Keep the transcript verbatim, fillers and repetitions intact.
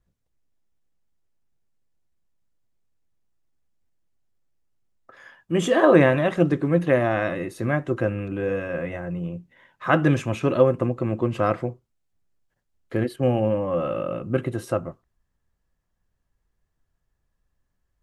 مش قوي يعني. اخر دوكيومنتري سمعته كان ل... يعني حد مش مشهور قوي، انت ممكن ما تكونش عارفه. كان اسمه آه، بركة السبع.